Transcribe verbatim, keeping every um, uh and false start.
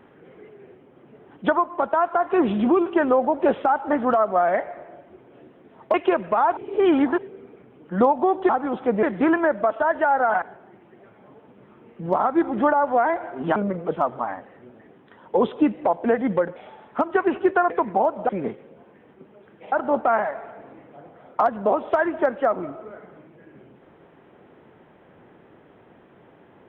जब वो पता था कि हिजबुल के लोगों के साथ में जुड़ा हुआ है, उसके बाद ही लोगों के अभी उसके दिल में बसा जा रहा है, वहां भी जुड़ा हुआ है, यहाँ में बसा हुआ है, उसकी पॉपुलैरिटी बढ़ती। हम जब इसकी तरफ तो बहुत दर्द होता है। आज बहुत सारी चर्चा हुई,